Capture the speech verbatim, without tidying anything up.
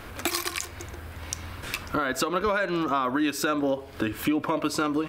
All right, so I'm gonna go ahead and uh, reassemble the fuel pump assembly.